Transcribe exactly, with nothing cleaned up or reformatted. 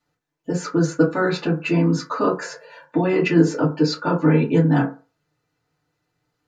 This was the first of James Cook's voyages of discovery in that